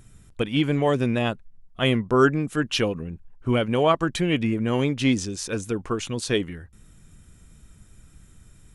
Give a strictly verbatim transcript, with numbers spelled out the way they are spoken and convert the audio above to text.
But even more than that, I am burdened for children who have no opportunity of knowing Jesus as their personal Savior.